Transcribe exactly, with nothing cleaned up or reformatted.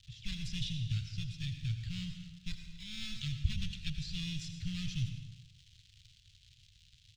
struggle session dot substack dot com for all unpublished episodes, commercials,